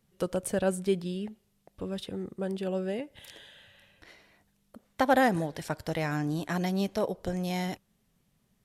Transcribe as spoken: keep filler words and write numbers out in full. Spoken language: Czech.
to ta dcera zdědí po vašem manželovi? Ta vada je multifaktoriální a není to úplně